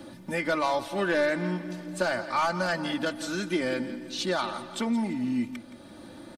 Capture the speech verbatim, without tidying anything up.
那个老妇人在阿难尼的指点下，终于